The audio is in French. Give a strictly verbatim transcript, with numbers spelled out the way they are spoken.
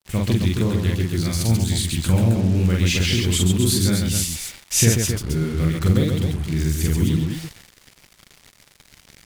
planter le décor il y a quelques instants, nous expliquant où on va aller chercher grosso modo ces indices. Certes, euh, dans les comètes, donc les astéroïdes,